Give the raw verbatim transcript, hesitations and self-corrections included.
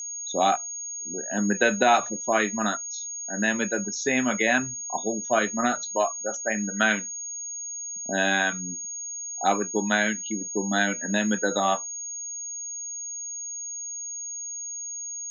So I, and we did that for five minutes. And then we did the same again, a whole five minutes, but this time the mount. Um, I would go mount, he would go mount, and then we did a